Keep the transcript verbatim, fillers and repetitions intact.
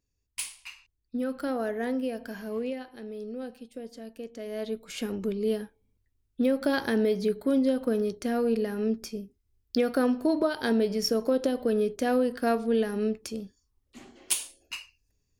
Nyoka wa rangi ya kahawia ameinua kichwa chake tayari kushambulia. Nyoka amejikunja kwenye tawi la mti. Nyoka mkubwa amejisokota kwenye tawi kavu la mti.